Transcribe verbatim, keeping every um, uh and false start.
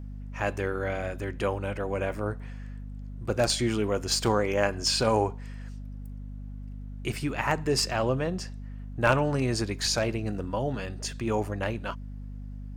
had their uh, their donut or whatever. But that's usually where the story ends. So if you add this element, not only is it exciting in the moment to be overnight in a